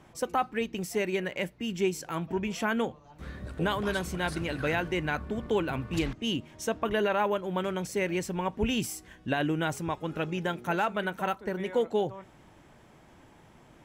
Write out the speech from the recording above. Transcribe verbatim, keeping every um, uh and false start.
Sa top rating serye na F P Js ang probinsyano. Nauna nang sinabi ni Albayalde na tutol ang P N P sa paglalarawan umano ng serye sa mga pulis, lalo na sa mga kontrabidang kalaban ng karakter ni Coco.